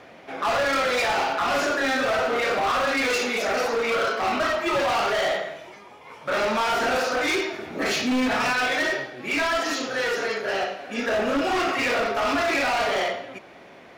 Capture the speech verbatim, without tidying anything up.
அவர்களுடைய அம்சத்திலிருந்து வரக்கூடிய பார்வதி லட்சுமி சரஸ்வதியோட தம்பத்தியமாக பிரம்மா சரஸ்வதி லட்சுமி நாராயணன் மீனாட்சி சுந்தரேஸ்வரர் இந்த மும்மூர்த்திகளும் தம்பதிகளாக